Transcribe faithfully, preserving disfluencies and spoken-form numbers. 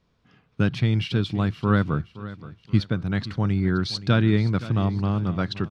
that changed his life forever. He spent the next twenty years studying the phenomenon of extraterrestrial